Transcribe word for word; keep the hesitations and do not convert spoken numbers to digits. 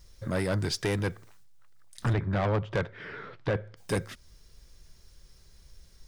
And I understand that and acknowledge that that that